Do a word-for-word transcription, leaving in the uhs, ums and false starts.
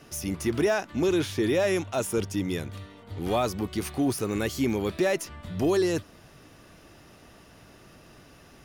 С сентября мы расширяем ассортимент. В Азбуке вкуса на Нахимова пять более